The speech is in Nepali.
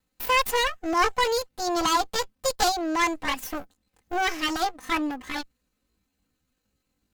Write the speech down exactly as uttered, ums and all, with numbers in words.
छ म पनि तिमीलाई त्यत्तिकै मन पर्छु उहाँले भन्नुभयो।